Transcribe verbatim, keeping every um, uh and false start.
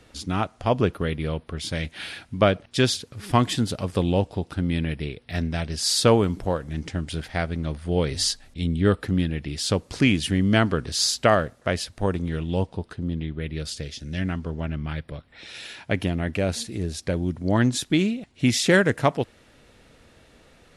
It's not public radio per se, but just functions of the local community. And that is so important in terms of having a voice in your community. So please remember to start by supporting your local community radio station. They're number one in my book. Again, our guest is Dawood Wharnsby. He's shared a couple